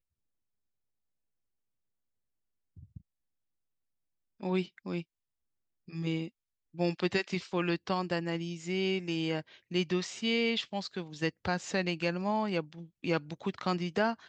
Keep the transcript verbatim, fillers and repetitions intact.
Oui, oui. Mais bon, peut-être il faut le temps d'analyser les, euh, les dossiers. Je pense que vous n'êtes pas seul également. Il y a, bou- il y a beaucoup de candidats.